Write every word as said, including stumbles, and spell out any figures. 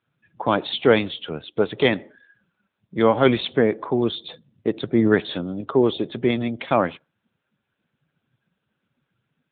quite strange to us. But again, your Holy Spirit caused it to be written and caused it to be an encouragement.